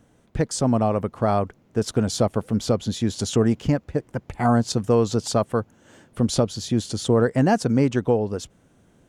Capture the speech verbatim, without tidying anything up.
pick someone out of a crowd that's going to suffer from substance use disorder. You can't pick the parents of those that suffer from substance use disorder. And that's a major goal of this